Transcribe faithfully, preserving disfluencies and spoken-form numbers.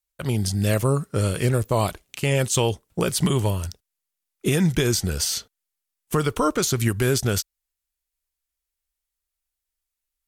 That means never. Uh, inner thought, cancel. Let's move on. In business, for the purpose of your business,